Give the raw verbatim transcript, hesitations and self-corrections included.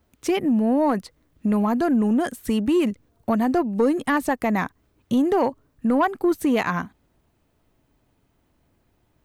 ᱪᱮᱫ ᱢᱚᱡ ! ᱱᱚᱶᱟ ᱫᱚ ᱱᱩᱱᱟᱹᱜ ᱥᱤᱵᱤᱞ, ᱚᱱᱟ ᱫᱚ ᱵᱟᱹᱧ ᱟᱸᱥ ᱟᱠᱟᱱᱟ ᱾ ᱤᱧ ᱫᱚ ᱱᱚᱶᱟᱧ ᱠᱩᱥᱤᱭᱟᱜᱼᱟ ᱾